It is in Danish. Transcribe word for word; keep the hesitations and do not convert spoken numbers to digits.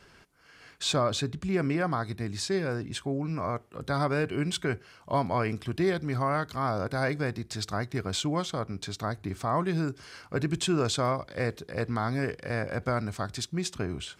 Så, så de bliver mere marginaliseret i skolen, og, og der har været et ønske om at inkludere dem i højere grad, og der har ikke været de tilstrækkelige ressourcer og den tilstrækkelige faglighed, og det betyder så, at, at mange af, af børnene faktisk mistrives.